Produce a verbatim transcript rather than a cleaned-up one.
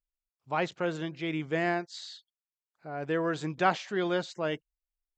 Vice President J D Vance. Uh, there was industrialists like